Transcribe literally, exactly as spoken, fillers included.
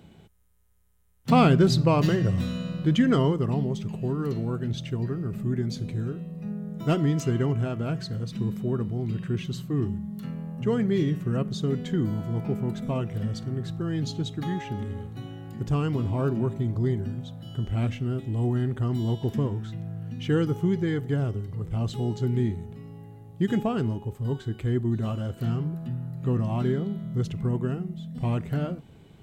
Hi, this is Bob Madoff. Did you know that almost a quarter of Oregon's children are food insecure? That means they don't have access to affordable, nutritious food. Join me for episode two of Local Folks Podcast and Experience Distribution Day, the time when hard-working gleaners, compassionate, low-income local folks, share the food they have gathered with households in need. You can find Local Folks at k b o o dot f m. Go to audio, list of programs, podcast,